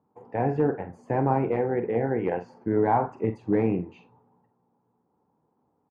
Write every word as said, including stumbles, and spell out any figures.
desert and semi-arid areas throughout its range.